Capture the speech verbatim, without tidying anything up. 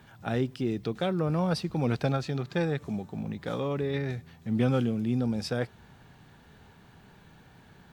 hay que tocarlo, ¿no? Así como lo están haciendo ustedes, como comunicadores, enviándole un lindo mensaje.